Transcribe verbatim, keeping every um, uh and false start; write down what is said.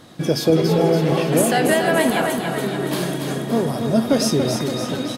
Это особенно ничего. Особенно нет. Ну ладно, спасибо.